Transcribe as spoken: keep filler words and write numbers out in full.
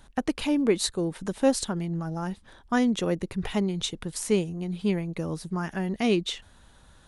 At the Cambridge School, for the first time in my life, I enjoyed the companionship of seeing and hearing girls of my own age.